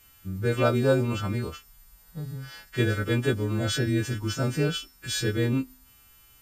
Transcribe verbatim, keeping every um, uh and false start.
ver la vida de unos amigos, uh-huh. que de repente por una serie de circunstancias se ven